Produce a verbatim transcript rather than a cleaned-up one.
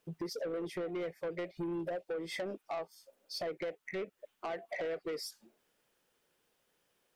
This eventually afforded him the position of psychiatric art therapist.